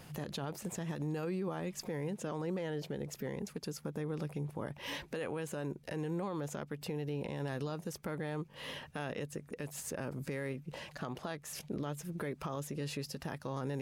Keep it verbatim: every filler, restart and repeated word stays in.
that job since I had no U I experience, only management experience, which is what they were looking for. But it was an, an enormous opportunity, and I love this program. Uh, it's it's uh, very complex, lots of great policy issues to tackle on any